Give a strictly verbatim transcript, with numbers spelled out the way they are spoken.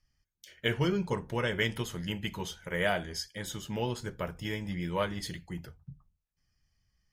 El juego incorpora eventos olímpicos reales en sus modos de partida individual y circuito.